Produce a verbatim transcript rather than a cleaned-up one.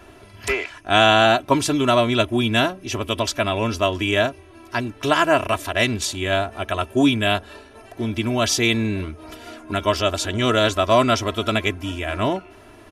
Sí. Uh, com se'n donava a mi la cuina, i sobretot els canelons del dia, en clara referència a que la cuina continua sent una cosa de senyores, de dones, sobretot en aquest dia, no?